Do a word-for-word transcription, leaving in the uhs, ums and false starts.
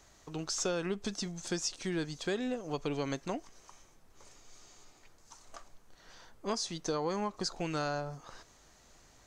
Donc ça, le petit fascicule habituel, on va pas le voir maintenant. Ensuite, alors voyons voir qu'est-ce qu'on a.